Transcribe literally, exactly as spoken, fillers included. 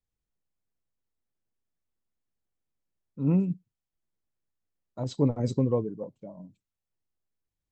امم عايز اكون عايز اكون راجل بقى بتاع.